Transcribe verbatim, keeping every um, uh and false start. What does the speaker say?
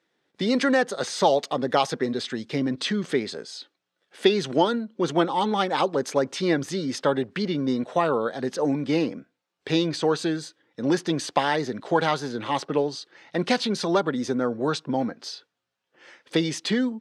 The internet's assault on the gossip industry came in two phases. Phase one was when online outlets like T M Z started beating the Inquirer at its own game, paying sources, enlisting spies in courthouses and hospitals, and catching celebrities in their worst moments. Phase two